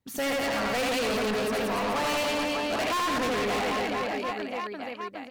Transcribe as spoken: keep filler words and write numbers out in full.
say it on the radio, it's like, oh, wait, but it happens every day. It happens every day.